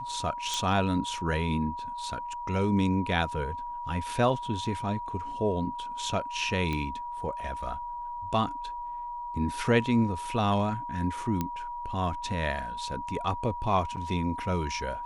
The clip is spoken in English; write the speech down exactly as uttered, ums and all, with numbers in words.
Such silence reigned, such gloaming gathered, I felt as if I could haunt such shade for ever. But, in threading the flower and fruit parterres at the upper part of the enclosure,